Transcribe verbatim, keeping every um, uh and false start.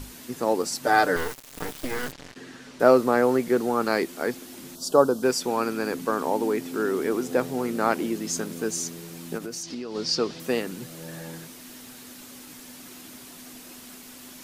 with all the spatter right here. That was my only good one. I, I started this one and then it burnt all the way through. It was definitely not easy since this, you know, the steel is so thin.